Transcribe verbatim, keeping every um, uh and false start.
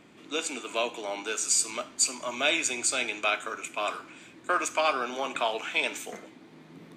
Listen to the vocal on this. It's some, some amazing singing by Curtis Potter. Curtis Potter in one called Handful.